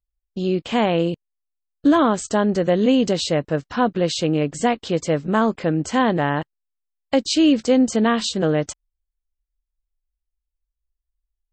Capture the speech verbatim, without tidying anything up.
U K, last under the leadership of publishing executive Malcolm Turner, achieved international attention